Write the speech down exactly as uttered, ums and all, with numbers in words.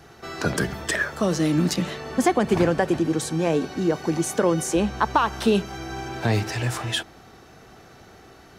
Tanto è inutile. Cosa è inutile? Ma sai quanti gliel'ho dati di virus miei? Io a quegli stronzi? A pacchi? Hai i telefoni su.